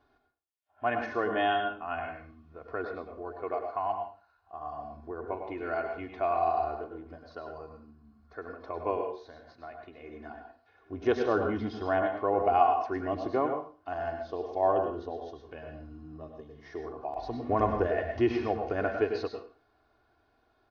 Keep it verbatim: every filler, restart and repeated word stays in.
My name is Troy Mann. I'm the president of Board Co dot com. Um, we're a boat dealer out of Utah that we've been selling tournament towboats since nineteen eighty-nine. We just started using Ceramic Pro about three months ago, and so far the results have been nothing short of awesome. One of the additional benefits of